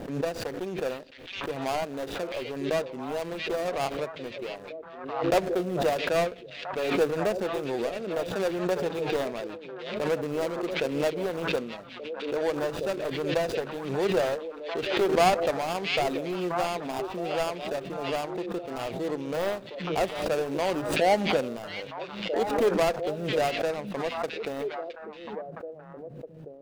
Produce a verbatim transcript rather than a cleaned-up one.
Agenda setting करें कि हमारा नेशनल एजेंडा दुनिया में क्या है और आखिरत में क्या है, तब कहीं जाकर एक एजेंडा सेटिंग होगा। नेशनल एजेंडा सेटिंग क्या है हमारी, तो हमें दुनिया में कुछ करना भी या नहीं करना, तो वो नेशनल एजेंडा सेटिंग हो जाए उसके बाद तमाम तालीमी निज़ाम, माशी निज़ाम, सियासी निज़ाम को तनाजुर में असर नौ रिफॉर्म करना है। उसके बाद कहीं जाकर हम समझ सकते हैं